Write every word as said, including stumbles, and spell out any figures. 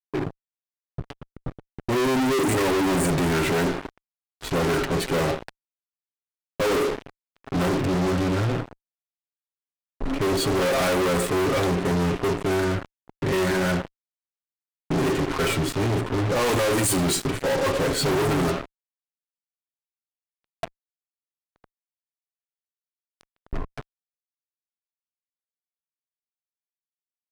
So that I will for I'm going to put there and make impressions thing. Oh no, these are just the default. Okay, so we're gonna